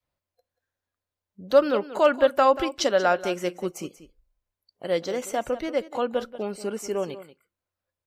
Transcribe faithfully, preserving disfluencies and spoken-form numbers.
Domnul Colbert a oprit celelalte execuții. Regele se apropie de Colbert cu un surâs ironic.